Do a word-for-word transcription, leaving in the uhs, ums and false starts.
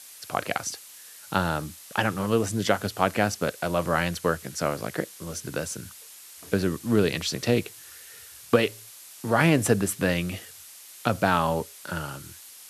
podcast. Um, I don't normally listen to Jocko's podcast, but I love Ryan's work. And so I was like, great, I'll listen to this. And it was a really interesting take. But Ryan said this thing about um,